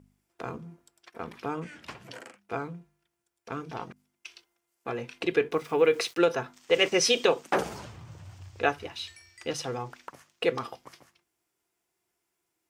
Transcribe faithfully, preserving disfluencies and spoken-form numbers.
Pam, pam, pam, pam, pam, pam. Vale, Creeper, por favor, explota. ¡Te necesito! Gracias, me has salvado. Qué majo.